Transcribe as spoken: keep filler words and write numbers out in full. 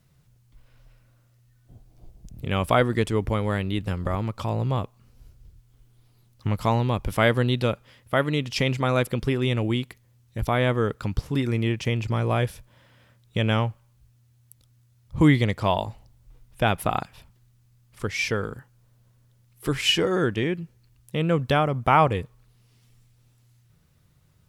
You know, if I ever get to a point where I need them, bro, I'm going to call them up. I'm going to call them up. If I ever need to, if I ever need to change my life completely in a week, if I ever completely need to change my life, you know, who are you going to call? Fab Five. For sure. For sure, dude. Ain't no doubt about it.